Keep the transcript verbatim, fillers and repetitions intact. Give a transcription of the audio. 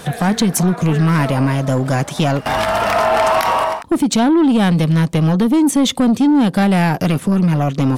Faceți lucruri mari, a mai adăugat el. Oficialul i-a îndemnat pe moldoveni să-și continue calea reformelor democratice.